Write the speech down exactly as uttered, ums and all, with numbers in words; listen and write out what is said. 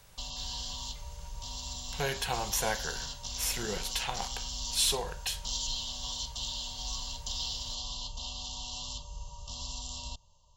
Play Tom Thacker through a top sort.